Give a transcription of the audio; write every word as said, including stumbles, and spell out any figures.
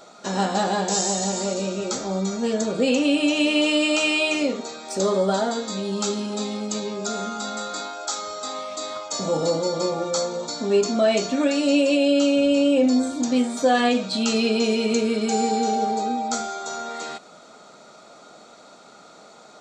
I only live to love you. Oh, with my dreams beside you.